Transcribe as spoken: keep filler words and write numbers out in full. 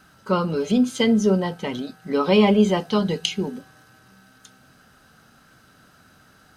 comme Vincenzo Natali, le réalisateur de Cube.